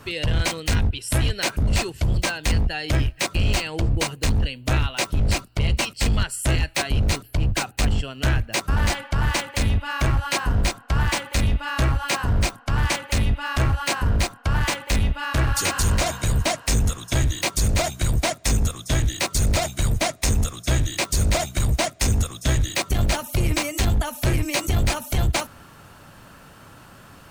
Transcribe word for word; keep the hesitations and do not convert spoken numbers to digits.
Esperando na piscina, puxa o fundamento aí. Quem é o gordão trem-bala que te pega e te maceta e tu fica apaixonada? Vai, vai, trem-bala, vai, trem-bala, vai, trem-bala, vai, trem-bala. Senta no dele, senta no meu, senta no dele, senta no meu, senta no dele, senta no meu, senta no dele. Tenta firme, tenta firme, tenta, tenta.